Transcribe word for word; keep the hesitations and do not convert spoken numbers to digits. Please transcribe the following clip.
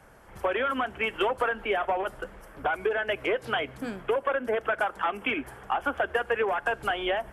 परिवहन मंत्री जोपर्यंत याबाबत गांभीर्याने घेत नाहीत तोपर्यंत हे प्रकार थांबतील असं सध्या तरी वाटत नाहीये।